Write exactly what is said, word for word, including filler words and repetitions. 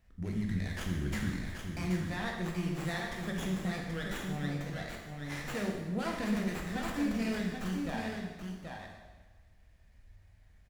what you can actually retrieve. And that is the exact friction point we're exploring today. So welcome to this Healthy Parent Deep Dive.